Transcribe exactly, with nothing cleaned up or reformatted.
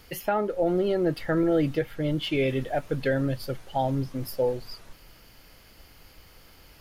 It is found only in the terminally differentiated epidermis of palms and soles.